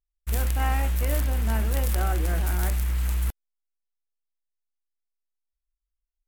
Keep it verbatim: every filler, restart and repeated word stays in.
Your past is a matter with all your heart.